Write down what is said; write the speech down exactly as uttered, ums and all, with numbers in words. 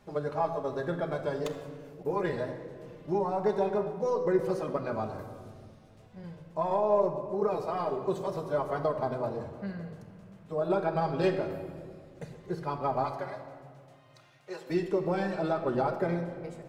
तो मुझे खास तौर पर जिक्र करना चाहिए, हो रही है वो आगे चलकर बहुत बड़ी फसल बनने वाला है और पूरा साल उस फसल से आप फायदा उठाने वाले हैं। तो अल्लाह का नाम लेकर इस काम का आगाज करें, इस बीज को बोएं, अल्लाह को याद करें